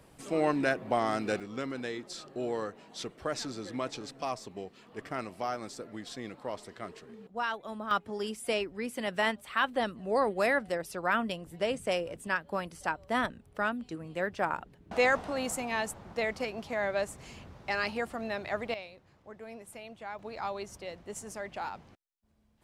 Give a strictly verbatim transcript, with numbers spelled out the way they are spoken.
form that bond that eliminates or suppresses as much as possible the kind of violence that we've seen across the country. While Omaha police say recent events have them more aware of their surroundings, they say it's not going to stop them from doing their job. They're policing us, they're taking care of us, and I hear from them every day. We're doing the same job we always did. This is our job.